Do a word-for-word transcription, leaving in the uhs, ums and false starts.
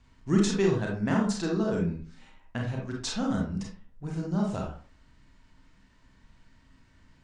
Rouletabille had mounted alone and had returned with another.